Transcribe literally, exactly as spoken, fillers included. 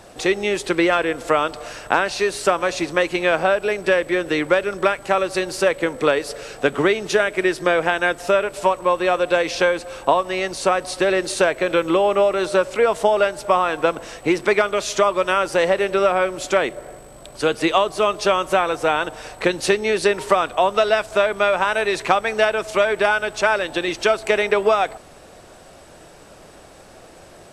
Continues to be out in front. Ashes Summer, she's making her hurdling debut in the red and black colours in second place. The green jacket is Mohannad, third at Fontwell the other day, shows on the inside still in second, and Law and Order's uh, three or four lengths behind them. He's begun to struggle now as they head into the home straight. So it's the odds-on chance. Alizan continues in front. On the left though, Mohannad is coming there to throw down a challenge, and he's just getting to work.